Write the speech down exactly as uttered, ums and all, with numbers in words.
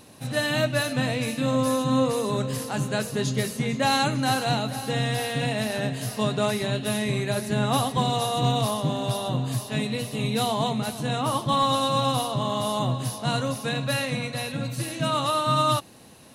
به میدون از دستش کسی در نرفته، خدای غیرت آقا خیلی قیامت آقا، معروف بین لوتیا